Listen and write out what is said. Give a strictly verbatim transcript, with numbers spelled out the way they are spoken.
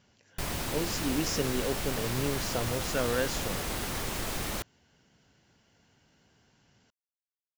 Ozzy recently opened a new Samosa restaurant.